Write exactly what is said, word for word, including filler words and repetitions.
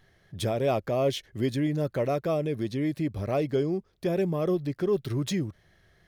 જ્યારે આકાશ વીજળીના કડાકા અને વીજળીથી ભરાઈ ગયું ત્યારે મારો દીકરો ધ્રુજી ઉઠ્યો.